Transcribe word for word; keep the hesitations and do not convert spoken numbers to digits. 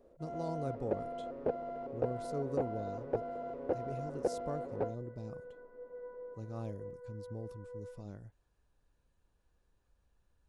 Not long I bore it, nor so little while, but I beheld it sparkle round about, like iron that comes molten from the fire.